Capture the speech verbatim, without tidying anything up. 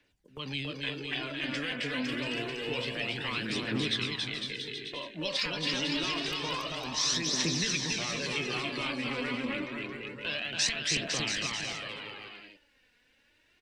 When we, when we uh, directed on the role, what if any crimes were committed, what happened is in large part and significant part that you outlined in your own accepted by